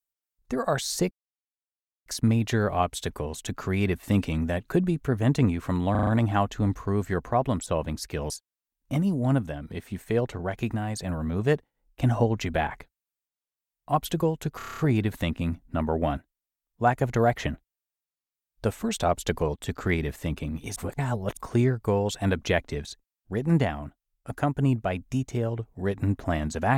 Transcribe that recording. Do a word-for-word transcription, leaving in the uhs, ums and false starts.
There are six major obstacles to creative thinking that could be preventing you from learning how to improve your problem-solving skills. Any one of them, if you fail to recognize and remove it, can hold you back. Obstacle to creative thinking number one, lack of direction. The first obstacle to creative thinking is without clear goals and objectives written down, accompanied by detailed written plans of action.